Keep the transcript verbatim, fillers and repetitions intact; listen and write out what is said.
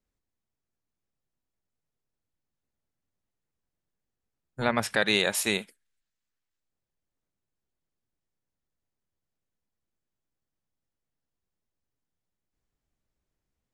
La mascarilla, sí.